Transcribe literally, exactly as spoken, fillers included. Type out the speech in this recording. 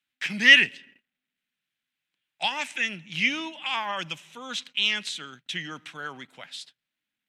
committed. Often you are the first answer to your prayer request.